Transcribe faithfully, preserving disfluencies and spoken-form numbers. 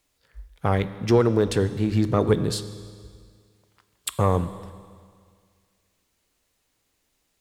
All right, Jordan Winter, he, he's my witness. Um,